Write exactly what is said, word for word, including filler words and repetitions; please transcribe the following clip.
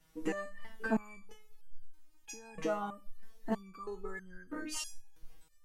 the Kamad, Geodong, and Goulburn rivers.